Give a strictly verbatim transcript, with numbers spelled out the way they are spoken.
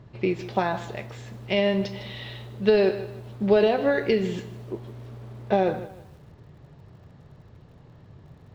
these plastics. And the whatever is uh,